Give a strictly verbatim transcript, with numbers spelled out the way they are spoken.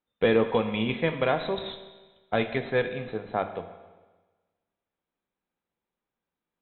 Pero con mi hija en brazos hay que ser insensato.